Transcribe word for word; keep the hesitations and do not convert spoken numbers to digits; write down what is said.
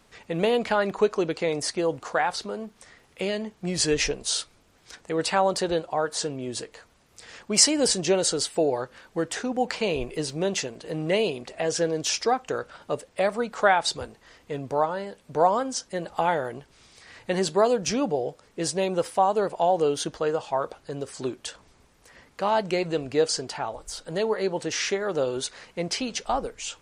And mankind quickly became skilled craftsmen and musicians. They were talented in arts and music. We see this in Genesis four, where Tubal-Cain is mentioned and named as an instructor of every craftsman in bronze and iron, and his brother Jubal is named the father of all those who play the harp and the flute. God gave them gifts and talents, and they were able to share those and teach others.